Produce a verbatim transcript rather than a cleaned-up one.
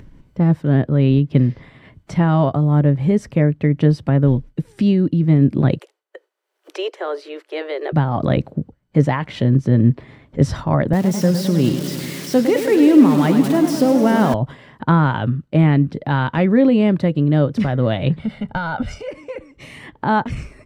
Definitely. You can tell a lot of his character just by the few even like details you've given about like his actions and his heart. That is so sweet. So good for you, Mama. You've done so well. Um, and uh, I really am taking notes, by the way. uh, uh,